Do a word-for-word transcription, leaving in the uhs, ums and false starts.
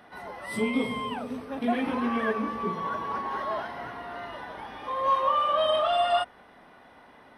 Sungguh ini itu